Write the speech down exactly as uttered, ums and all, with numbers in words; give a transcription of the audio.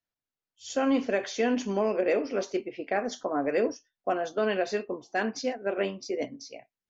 Són infraccions molt greus les tipificades com a greus quan es done la circumstància de reincidència.